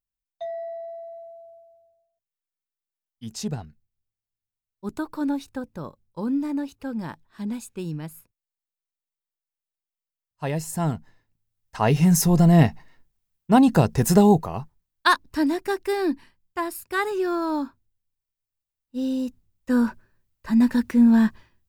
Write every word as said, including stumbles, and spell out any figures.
いちばん、男の人と女の人が話しています。林さん、大変そうだね。何か手伝おうか？あ、田中くん、助かるよ。えーっと、田中くんは